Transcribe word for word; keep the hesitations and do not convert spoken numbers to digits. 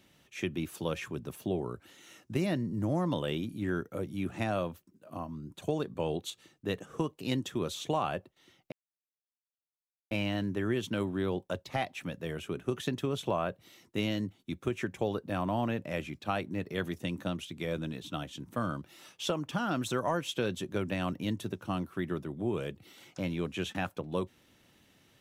should be flush with the floor. Then normally you're uh, you have um, toilet bolts that hook into a slot, and there is no real attachment there. So it hooks into a slot, then you put your toilet down on it. As you tighten it, everything comes together and it's nice and firm. Sometimes there are studs that go down into the concrete or the wood, and you'll just have to locate